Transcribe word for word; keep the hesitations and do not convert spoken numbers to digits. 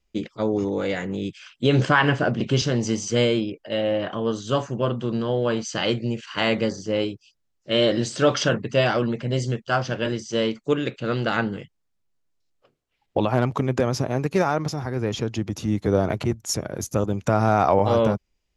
او يعني ينفعنا في ابلكيشنز ازاي، آه، اوظفه برضو ان هو يساعدني في حاجة ازاي، الاستراكشر بتاعه، الميكانيزم بتاعه شغال ازاي، كل الكلام ده عنه يعني. والله احنا ممكن نبدا مثلا، يعني انت كده عارف مثلا حاجه زي شات جي بي تي كده، انا اكيد س- استخدمتها او حتى اه